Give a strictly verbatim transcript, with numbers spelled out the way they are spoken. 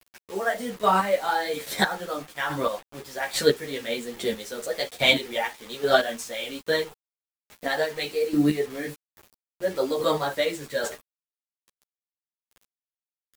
But what I did buy, I found it on camera, which is actually pretty amazing to me. So it's like a candid reaction, even though I don't say anything. And I don't make any weird moves. Then the look on my face is just...